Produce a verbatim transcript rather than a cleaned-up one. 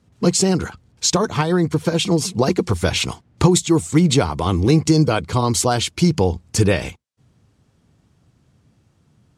Like Sandra. Start hiring professionals like a professional. Post your free job on linkedin dot com slash people today.